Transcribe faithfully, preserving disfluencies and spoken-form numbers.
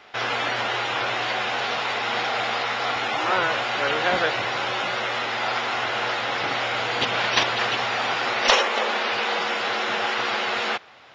Alright, there you have it.